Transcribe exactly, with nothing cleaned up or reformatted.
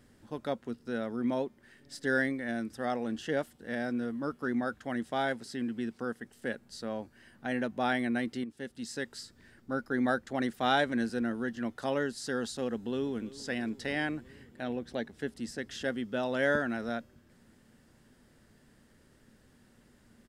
hook up with the remote steering and throttle and shift, and the Mercury Mark twenty-five seemed to be the perfect fit. So I ended up buying a nineteen fifty-six Mercury Mark twenty-five, and is in original colors, Sarasota blue and sand tan. Kind of looks like a fifty-six Chevy Bel Air, and I thought,